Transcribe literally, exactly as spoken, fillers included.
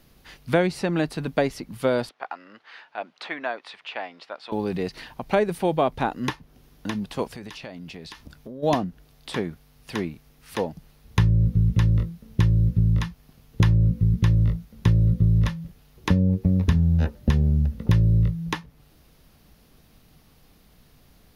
Very similar to the basic verse pattern, um, two notes have changed, that's all it is. I'll play the four bar pattern and then we'll talk through the changes. One, two, three, four.